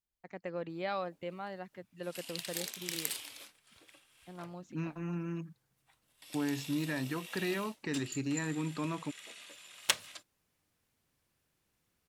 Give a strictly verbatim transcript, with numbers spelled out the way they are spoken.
la categoría o el tema de, las que, de lo que te gustaría escribir en la música? Mm, pues mira, yo creo que elegiría algún tono como